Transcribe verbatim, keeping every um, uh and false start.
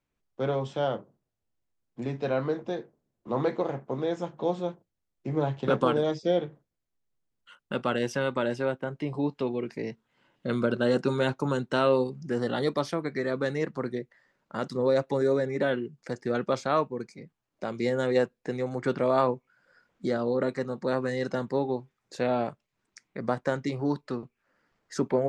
Pero, o sea, literalmente no me corresponden esas cosas y me las quiere Me poner pare- a hacer. me parece, me parece bastante injusto porque en verdad ya tú me has comentado desde el año pasado que querías venir porque ah, tú no habías podido venir al festival pasado porque también habías tenido mucho trabajo y ahora que no puedas venir tampoco, o sea, es bastante injusto. Supongo